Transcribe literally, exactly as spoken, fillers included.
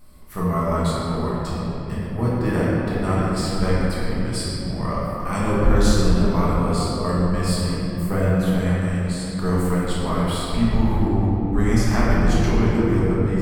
for my life support, and what did I did not expect to be missing more of. I know personally a lot of us are missing friends, families, girlfriends, wives, people who bring us happiness, joy, that we have amazing